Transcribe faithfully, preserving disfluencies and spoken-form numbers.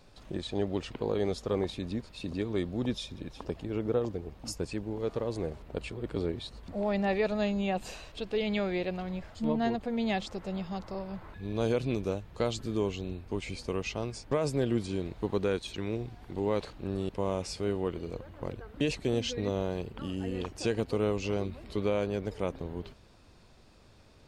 Если не больше половины страны сидит, сидела и будет сидеть, такие же граждане. Статьи бывают разные, от человека зависит. Ой, наверное, нет. Что-то я не уверена в них. Свобод. Наверное, поменять что-то не готовы. Наверное, да. Каждый должен получить второй шанс. Разные люди попадают в тюрьму, бывают не по своей воле туда попали. Есть, конечно, и те, которые уже туда неоднократно будут.